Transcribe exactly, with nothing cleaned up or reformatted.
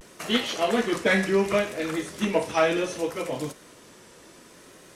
Each, I would like to thank Gilbert and his team of tireless workers for